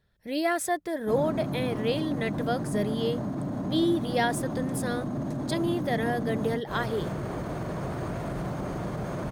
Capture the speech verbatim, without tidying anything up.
रियासत रोडु ऐं rail net work ज़रिए ॿी रियासतुनि सां चङी तरह ॻंढियल आहे।